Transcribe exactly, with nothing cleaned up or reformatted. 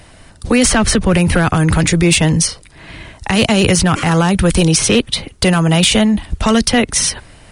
We are self-supporting through our own contributions. A A is not allied with any sect, denomination, politics,